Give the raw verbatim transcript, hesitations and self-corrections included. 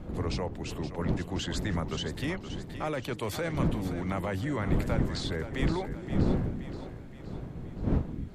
προσώπους του πολιτικού συστήματος εκεί, αλλά και το θέμα του ναυαγίου ανοιχτά της Πύλου,